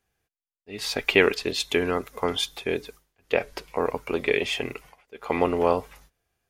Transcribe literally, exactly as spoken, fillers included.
These securities do not constitute a debt or obligation of the Commonwealth.